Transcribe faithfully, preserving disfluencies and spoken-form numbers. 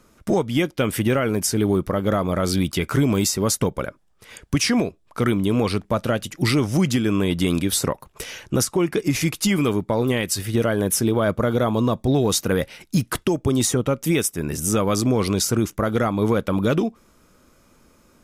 по объектам федеральной целевой программы развития Крыма и Севастополя. Почему Крым не может потратить уже выделенные деньги в срок? Насколько эффективно выполняется федеральная целевая программа на полуострове? И кто понесет ответственность за возможный срыв программы в этом году?